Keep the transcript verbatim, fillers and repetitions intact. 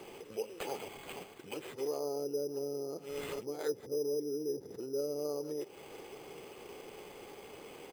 بشرى لنا معشر الإسلام